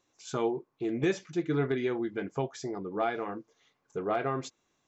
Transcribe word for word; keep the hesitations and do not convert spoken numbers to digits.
So in this particular video, we've been focusing on the right arm. If the right arm